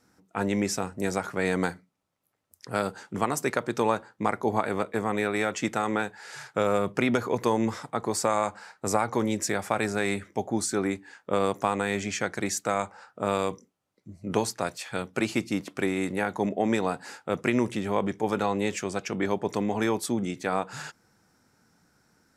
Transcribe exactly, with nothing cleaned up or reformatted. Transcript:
ani my sa nezachvejeme. V dvanástej kapitole Markovho evanjelia čítame príbeh o tom, ako sa zákonníci a farizei pokúsili pána Ježiša Krista dostať, prichytiť pri nejakom omyle, prinútiť ho, aby povedal niečo, za čo by ho potom mohli odsúdiť. A